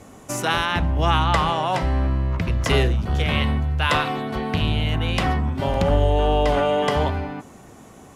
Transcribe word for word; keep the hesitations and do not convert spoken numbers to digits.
sidewalk until you can't stop anymore.